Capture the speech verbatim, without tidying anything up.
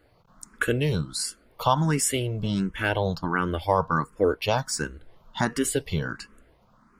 Canoes, commonly seen being paddled around the harbor of Port Jackson, had disappeared.